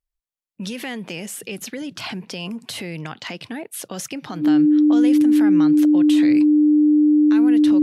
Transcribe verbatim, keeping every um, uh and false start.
Given this, it's really tempting to not take notes or skimp on them or leave them for a month or two. I want to talk